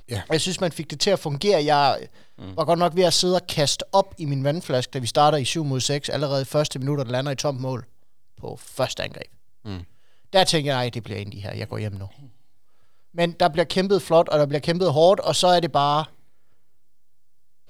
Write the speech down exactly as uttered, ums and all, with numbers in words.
Ja. Jeg synes, man fik det til at fungere. Jeg mm. var godt nok ved at sidde og kaste op i min vandflaske, da vi starter i syv mod seks, allerede i første minutter, der lander i tomt mål på første angreb. Mm. Der tænker jeg, nej, det bliver ind i her, jeg går hjem nu. Men der bliver kæmpet flot, og der bliver kæmpet hårdt, og så er det bare